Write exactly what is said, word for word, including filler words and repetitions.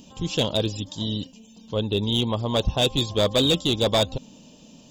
tushen arziki, wanda ni Muhammad Hafiz Baballe ke gabata.